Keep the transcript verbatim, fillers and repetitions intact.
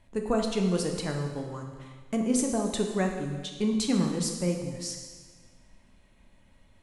The question was a terrible one, and Isabel took refuge in timorous vagueness.